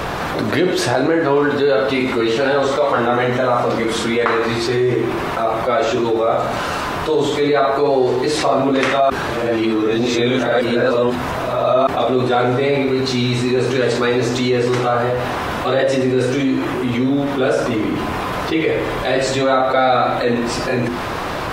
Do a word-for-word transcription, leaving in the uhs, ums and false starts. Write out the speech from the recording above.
Gibbs helmet hold जो आपकी equation है उसका फंडामेंटल आपका गिब्स फ्री एनर्जी से आपका शुरू होगा, तो उसके लिए आपको इस फार्मूले का आप लोग जानते हैं कि ची is equal to H minus T S होता है और H is equal to you plus T V. ठीक है, एच जो है आपका